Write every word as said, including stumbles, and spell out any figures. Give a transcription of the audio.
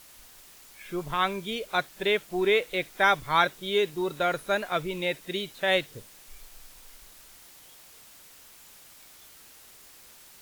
शुभांगी अत्रे पूरे एकटा भारतीय दूरदर्शन अभिनेत्री छथि।